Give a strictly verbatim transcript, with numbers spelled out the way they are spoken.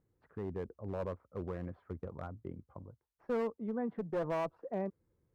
it's created a lot of awareness for GitLab being public. So you mentioned DevOps, and